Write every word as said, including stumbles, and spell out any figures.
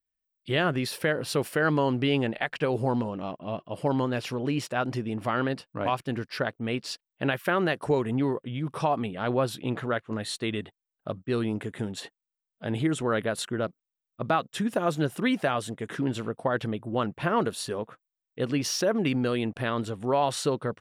Yeah, these pher- so pheromone being an ectohormone, a, a, a hormone that's released out into the environment, right. often to attract mates. And I found that quote, and you were, you caught me. I was incorrect when I stated a billion cocoons. And here's where I got screwed up. About two thousand to three thousand cocoons are required to make one pound of silk. At least seventy million pounds of raw silk are